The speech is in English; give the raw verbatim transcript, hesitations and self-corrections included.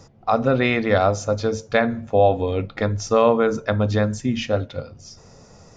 Other areas such as Ten Forward can serve as emergency shelters.